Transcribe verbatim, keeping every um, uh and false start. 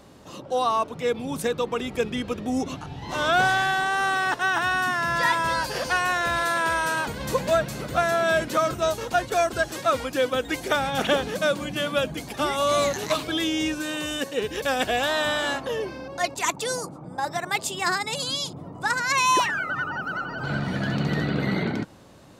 ओ आपके मुंह से तो बड़ी गंदी बदबू। छोड़ दो, छोड़ दो, मुझे मत खा, मुझे मत खाओ प्लीज। चाचू मगरमच्छ यहाँ नहीं, वहाँ है।